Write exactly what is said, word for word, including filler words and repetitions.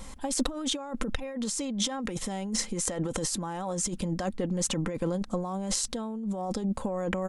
"I suppose you are prepared to see jumpy things," he said with a smile as he conducted Mister Briggerland along a stone-vaulted corridor